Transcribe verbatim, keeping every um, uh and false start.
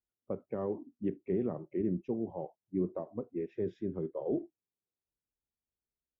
佛教葉暨南紀念中學要搭乜嘢車先去到